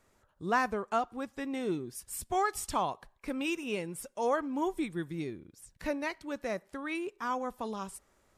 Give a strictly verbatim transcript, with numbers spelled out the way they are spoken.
Lather up with the news, sports talk, comedians, or movie reviews. Connect with that three-hour philosophy.